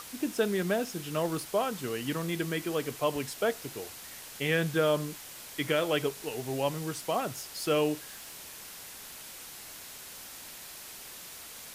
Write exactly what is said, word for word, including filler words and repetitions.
you can send me a message and I'll respond to it. You don't need to make it like a public spectacle. And um, it got like an overwhelming response. So